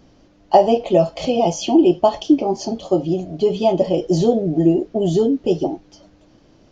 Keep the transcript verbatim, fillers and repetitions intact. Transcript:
Avec leur création, les parkings en centre-ville deviendraient zones bleues ou zones payantes.